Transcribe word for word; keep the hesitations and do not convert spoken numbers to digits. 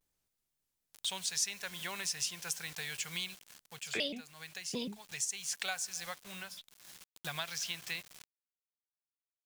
Son sesenta millones seiscientos treinta y ocho mil ochocientos noventa y cinco sí. de seis clases de vacunas. La más reciente